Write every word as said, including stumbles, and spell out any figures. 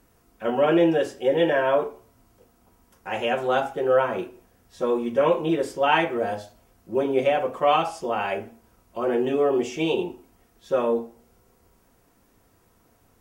I'm running this in and out. I have left and right. So you don't need a slide rest when you have a cross slide on a newer machine. So